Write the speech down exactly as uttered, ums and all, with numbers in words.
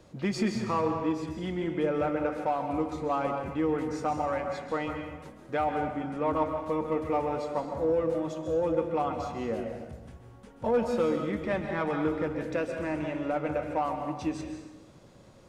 This is how this Emu Bay lavender farm looks like during summer and spring. There will be a lot of purple flowers from almost all the plants here. Also, you can have a look at the Tasmanian lavender farm, which is